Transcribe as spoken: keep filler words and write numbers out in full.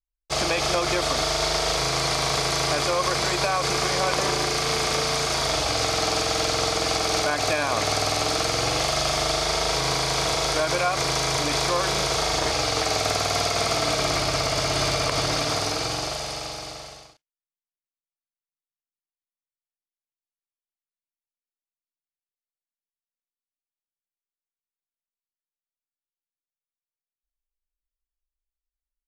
to make no difference. That's over three thousand three hundred. Back down. Rev it up and it shortens.